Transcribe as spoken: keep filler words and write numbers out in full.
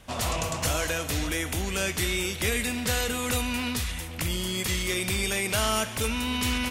கடவுளே உலகில் எழுந்தருளும் நீதியை நிலைநாட்டும்